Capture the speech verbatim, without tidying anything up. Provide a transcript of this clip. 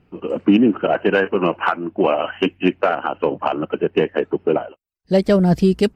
ปีนึงก็อาจจะได้ประมาณพันกว่าเฮกตาร์หา สองพัน แล้วก็จะแก้ไขตกไปหลายแล้วและเจ้าหน้าที่เก็บ